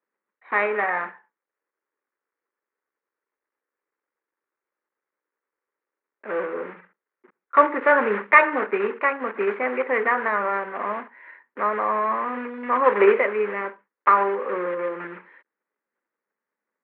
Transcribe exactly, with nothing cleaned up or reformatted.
hay là ừ. Không, thực ra là mình canh một tí, canh một tí xem cái thời gian nào là nó nó nó nó hợp lý, tại vì là tàu ở